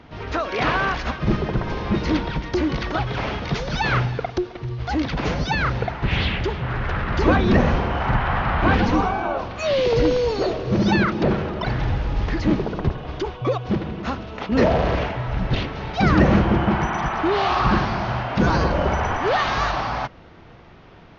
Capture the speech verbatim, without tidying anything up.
とりゃ